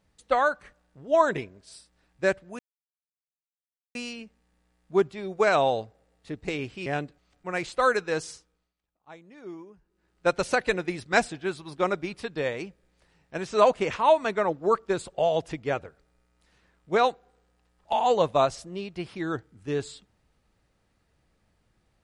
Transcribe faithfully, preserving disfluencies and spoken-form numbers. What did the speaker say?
stark warnings that we, we would do well to pay heed. And when I started this, I knew that the second of these messages was going to be today. And I said, okay, how am I going to work this all together? Well, all of us need to hear this